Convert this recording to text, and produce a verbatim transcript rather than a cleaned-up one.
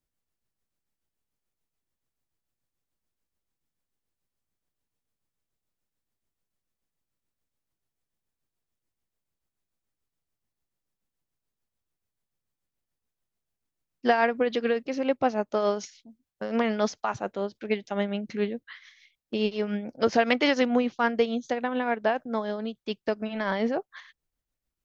Claro, pero yo creo que eso le pasa a todos. Bueno, nos pasa a todos porque yo también me incluyo. Y mm, usualmente yo soy muy fan de Instagram, la verdad, no veo ni TikTok ni nada de eso,